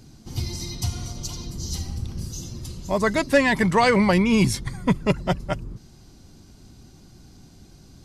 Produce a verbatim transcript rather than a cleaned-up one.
Well, it's a good thing I can drive with my knees.